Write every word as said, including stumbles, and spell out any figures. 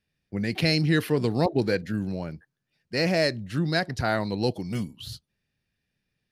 when they came here for the Rumble that Drew won, they had Drew McIntyre on the local news.